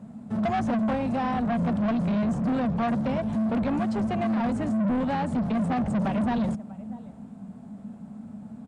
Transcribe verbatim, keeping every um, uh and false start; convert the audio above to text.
¿Cómo se juega el racquetball, que es tu deporte? Porque muchos tienen a veces dudas y piensan que se parece al